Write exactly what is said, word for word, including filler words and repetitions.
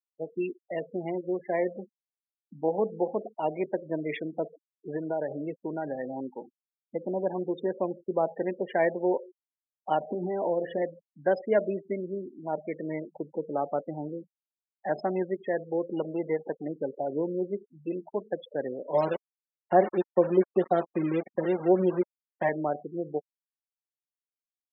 क्योंकि ऐसे हैं जो शायद बहुत बहुत आगे तक जनरेशन तक जिंदा रहेंगे, सुना जाएगा उनको। लेकिन अगर हम दूसरे सॉन्ग्स की बात करें तो शायद वो आते हैं और शायद दस या बीस दिन ही मार्केट में खुद को चला पाते होंगे। ऐसा म्यूजिक शायद बहुत लंबी देर तक नहीं चलता। जो म्यूजिक दिल को टच करे और हर एक पब्लिक के साथ रिलेट करे, वो म्यूजिक शायद मार्केट में बहुत